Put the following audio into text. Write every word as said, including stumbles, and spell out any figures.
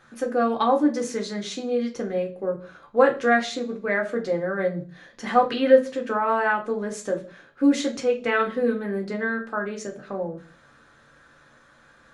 ago, all the decisions she needed to make were what dress she would wear for dinner, and to help Edith to draw out the list of who should take down whom in the dinner parties at home.